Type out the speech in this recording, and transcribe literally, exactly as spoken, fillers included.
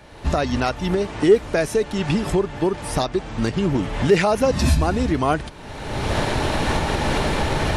तैनाती में एक पैसे की भी खुर्द बुर्द साबित नहीं हुई, लिहाजा जिस्मानी रिमांड